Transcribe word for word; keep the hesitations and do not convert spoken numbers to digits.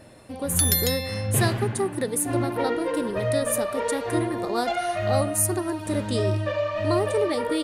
සමග සාකච්ඡා කර විසඳුමක් ලබා ගැනීමට සාකච්ඡා කරන බවත් ඔවුන් සඳහන් කරති. මහජන බැංකුවේ